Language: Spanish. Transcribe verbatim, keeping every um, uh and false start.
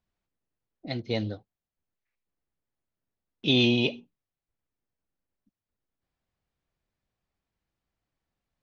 entiendo. Y